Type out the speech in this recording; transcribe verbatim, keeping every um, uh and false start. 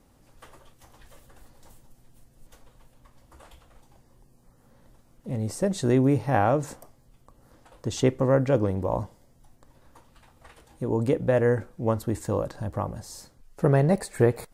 And essentially we have the shape of our juggling ball. It will get better once we fill it, I promise. For my next trick,